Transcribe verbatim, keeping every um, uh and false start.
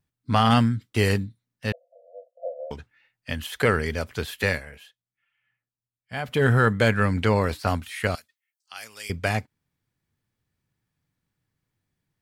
Mom did as told and scurried up the stairs. After her bedroom door thumped shut, I lay back